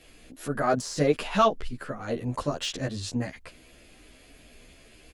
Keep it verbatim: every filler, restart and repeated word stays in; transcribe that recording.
"For God's sake, help!" he cried, and clutched at his neck.